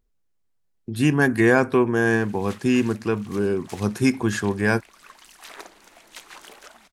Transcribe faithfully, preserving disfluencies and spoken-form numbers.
जी मैं गया तो मैं बहुत ही मतलब अ, बहुत ही खुश हो गया।